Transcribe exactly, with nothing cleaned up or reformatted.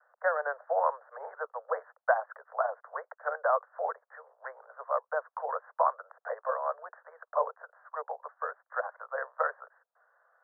Karen informs me that the waste baskets last week turned out forty-two reams of our best correspondence paper on which these poets had scribbled the first draft of their verses.